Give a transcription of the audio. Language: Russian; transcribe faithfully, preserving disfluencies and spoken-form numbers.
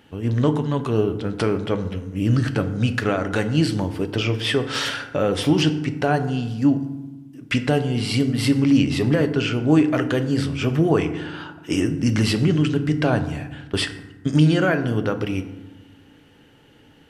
И много-много там, там, иных там микроорганизмов. Это же все э, служит питанию, питанию зем, земли. Земля – это живой организм, живой. И, и для земли нужно питание. То есть минеральные удобрения.